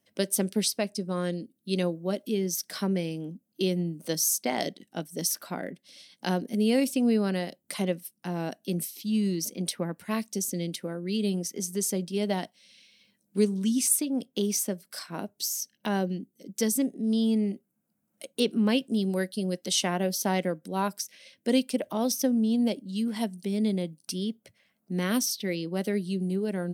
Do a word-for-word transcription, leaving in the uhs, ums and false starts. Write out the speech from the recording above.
but some perspective on, you know, what is coming in the stead of this card. Um, and the other thing we want to kind of uh, infuse into our practice and into our readings is this idea that releasing Ace of Cups um, doesn't mean, it might mean working with the shadow side or blocks, but it could also mean that you have been in a deep mastery, whether you knew it or